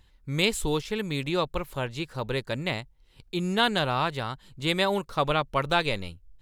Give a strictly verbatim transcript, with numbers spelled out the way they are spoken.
में social media उप्पर फर्जी खबरें कन्नै इन्ना नराज आं जे में हून खबरां पढ़दा गै नेईं।